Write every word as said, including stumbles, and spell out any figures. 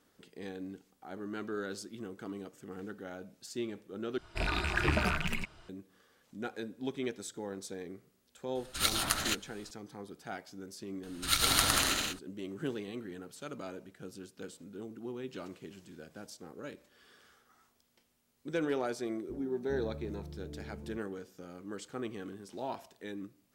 And I remember, as you know, coming up through my undergrad, seeing a, another and, not, and looking at the score and saying twelve tom, you know, Chinese tom-toms with tax, and then seeing them and being really angry and upset about it because there's there's no way John Cage would do that. That's not right. But then realizing we were very lucky enough to to have dinner with uh, Merce Cunningham in his loft, and